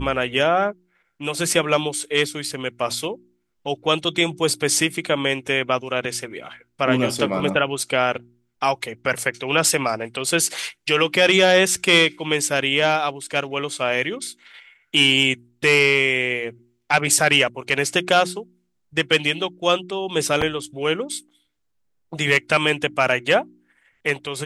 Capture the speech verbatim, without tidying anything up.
semana ya. No sé si hablamos eso y se me pasó, o cuánto tiempo específicamente va a durar ese viaje para Una yo ta- comenzar semana. a buscar. Ah, ok, perfecto, una semana. Entonces, yo lo que haría es que comenzaría a buscar vuelos aéreos y te avisaría, porque en este caso, dependiendo cuánto me salen los vuelos directamente para allá, entonces